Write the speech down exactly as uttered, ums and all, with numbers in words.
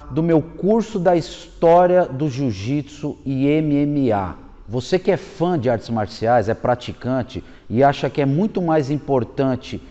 do meu curso da História do Jiu-Jitsu e M M A. Você que é fã de artes marciais, é praticante e acha que é muito mais importante